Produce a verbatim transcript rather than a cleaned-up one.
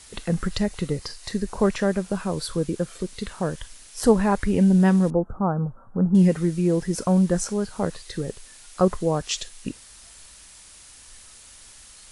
and protected it to the courtyard of the house where the afflicted heart, so happy in the memorable time when he had revealed his own desolate heart to it, outwatched the